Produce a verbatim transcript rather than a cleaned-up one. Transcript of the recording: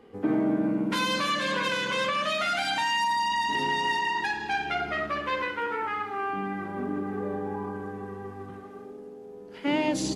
Past